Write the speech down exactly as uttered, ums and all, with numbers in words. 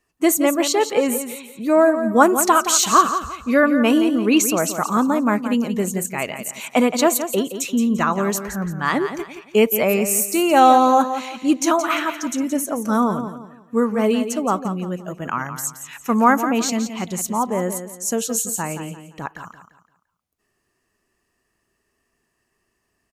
This, this membership, membership is your one-stop shop, your main resource for online marketing and business guidance. And at just eighteen dollars per month, it's a steal. You don't have to do this alone. We're ready to welcome you with open arms. For more information, head to small biz social society dot com.